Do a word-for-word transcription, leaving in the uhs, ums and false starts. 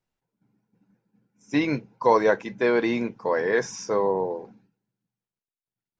cinco, de aquí te brinco. ¡ eso!